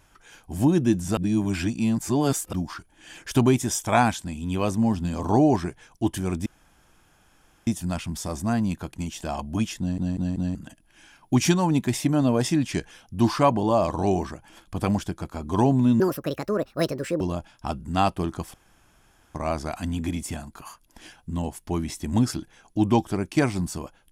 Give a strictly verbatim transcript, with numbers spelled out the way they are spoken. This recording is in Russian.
выдать за дывожи и инцелест души, чтобы эти страшные и невозможные рожи утвердить в нашем сознании как нечто обычное. У чиновника Семена Васильевича душа была рожа, потому что, как огромный нос у карикатуры, у этой души была одна только фраза о негритянках. Но в повести «Мысль» у доктора Керженцева